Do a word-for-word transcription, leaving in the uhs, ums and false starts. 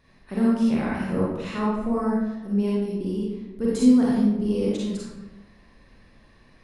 I don't care, I hope, how poor a man may be, but do let him be a gentle